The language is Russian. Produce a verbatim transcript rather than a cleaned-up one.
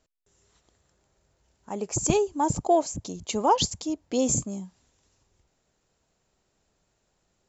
алексей московский чувашские песни